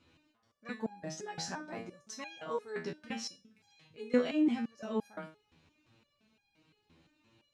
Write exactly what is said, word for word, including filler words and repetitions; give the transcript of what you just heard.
Welkom beste luisteraar bij deel twee over depressie. In deel één hebben we het over